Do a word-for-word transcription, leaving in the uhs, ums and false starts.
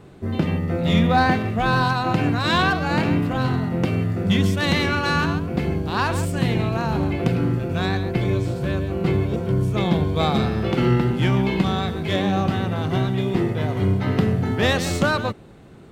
You act proud and I act proud. You sing loud, I sing loud. Tonight we're setting the woods on fire. You're my gal and I'm your fella. Best supper.